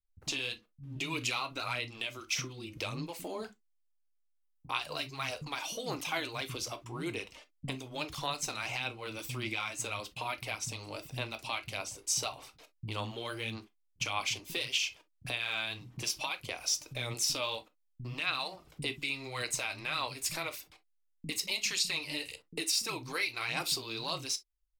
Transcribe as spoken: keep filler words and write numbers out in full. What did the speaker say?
to do a job that I had never truly done before. I like my my whole entire life was uprooted, and the one constant I had were the three guys that I was podcasting with and the podcast itself. You know, Morgan, Josh, and Fish, and this podcast. And so now, it being where it's at now, it's kind of, it's interesting. It, it's still great, and I absolutely love this.